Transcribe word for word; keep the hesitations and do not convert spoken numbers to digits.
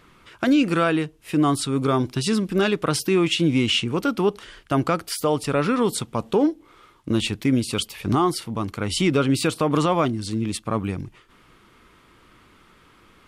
Они играли в финансовую грамотность и запоминали простые очень вещи. И вот это вот там как-то стало тиражироваться. Потом, значит, и Министерство финансов, и Банк России, и даже Министерство образования занялись проблемой.